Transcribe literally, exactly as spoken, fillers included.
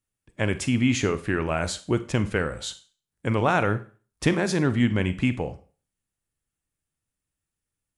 and a T V show Fear Less with Tim Ferriss. In the latter, Tim has interviewed many people